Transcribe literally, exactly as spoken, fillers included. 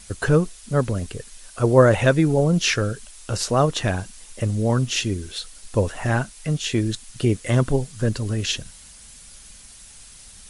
or coat nor blanket. I wore a heavy woolen shirt, a slouch hat, and worn shoes. Both hat and shoes gave ample ventilation.